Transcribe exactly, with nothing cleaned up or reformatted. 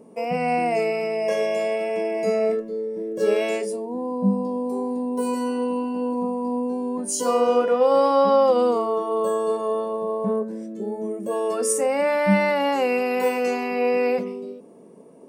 Jesus chorou por você.